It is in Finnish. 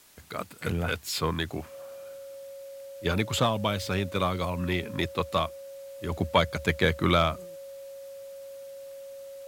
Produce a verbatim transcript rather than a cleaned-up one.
että et se on niinku, ja niin kuin Saalbaissa, Hinterlagalm, niin, niin tota, joku paikka tekee kyllä